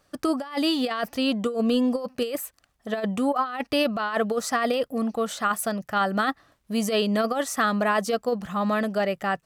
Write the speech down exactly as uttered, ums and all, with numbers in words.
पुर्तगाली यात्री डोमिङ्गो पेस र डुआर्टे बारबोसाले उनको शासनकालमा विजयनगर साम्राज्यको भ्रमण गरेका